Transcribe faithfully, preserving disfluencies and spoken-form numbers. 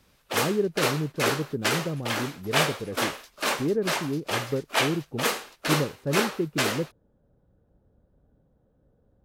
ஆயிரத்து ஐநூற்று அறுபத்தி நான்காம் ஆண்டில் இறந்த பிறகு பேரரசியை அக்பர் போருக்கும் பின்னர் சலீம் ஷேக்கின்